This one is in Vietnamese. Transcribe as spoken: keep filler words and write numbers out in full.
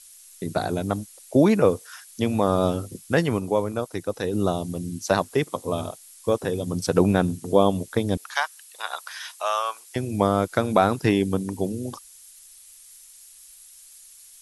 hiện tại là năm cuối rồi, nhưng mà nếu như mình qua bên đó thì có thể là mình sẽ học tiếp, hoặc là có thể là mình sẽ đậu ngành qua một cái ngành khác chẳng hạn. Ờ, nhưng mà căn bản thì mình cũng